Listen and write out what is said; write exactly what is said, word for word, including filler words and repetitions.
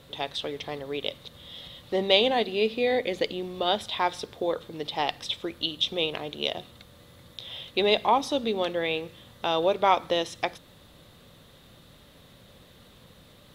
text while you're trying to read it. The main idea here is that you must have support from the text for each main idea. You may also be wondering, uh, what about this ex